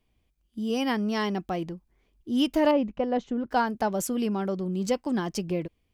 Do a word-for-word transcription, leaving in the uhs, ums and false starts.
ಏನ್ ಅನ್ಯಾಯನಪ ಇದು! ಈ ಥರ ಇದ್ಕೆಲ್ಲ ಶುಲ್ಕ ಅಂತ ವಸೂಲಿ ಮಾಡೋದು ನಿಜಕ್ಕೂ ನಾಚಿಕ್ಗೇಡು.